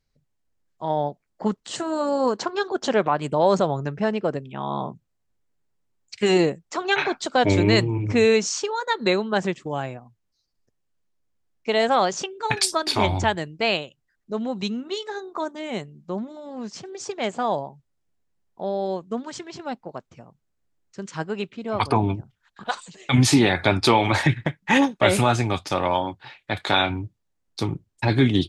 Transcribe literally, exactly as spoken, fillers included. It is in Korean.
어, 고추, 청양고추를 많이 넣어서 먹는 편이거든요. 그 청양고추가 주는 음, 그 시원한 매운맛을 좋아해요. 그래서 싱거운 건 그쵸. 괜찮은데 너무 밍밍한 거는 너무 심심해서 어, 너무 심심할 것 같아요. 전 자극이 보통 필요하거든요. 음식에 약간 좀 네. 말씀하신 것처럼 약간 좀 자극이